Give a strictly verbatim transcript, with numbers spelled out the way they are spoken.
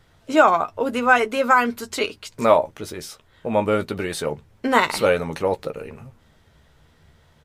Ja, och det, var, det är varmt och tryggt. Ja, precis. Och man behöver inte bry sig om Nej. Sverigedemokrater där inne.